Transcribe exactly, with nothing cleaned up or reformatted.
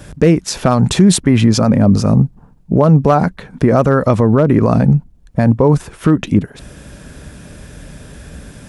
Bates found two species on the Amazon, one black, the other of a ruddy line, and both fruit eaters.